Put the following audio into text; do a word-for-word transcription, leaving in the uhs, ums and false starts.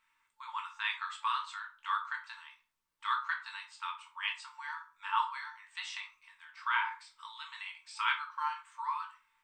We want to thank our sponsor, Dark Kryptonite. Dark Kryptonite stops ransomware, malware, and phishing in their tracks, eliminating cybercrime, fraud,